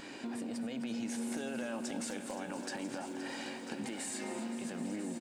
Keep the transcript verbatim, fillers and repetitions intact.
I think it's maybe his third outing so far in Octava, but this is a real